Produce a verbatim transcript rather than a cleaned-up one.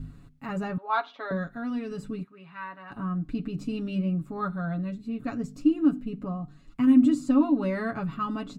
as I've watched her earlier this week, we had a um, P P T meeting for her, and there's you've got this team of people, and I'm just so aware of how much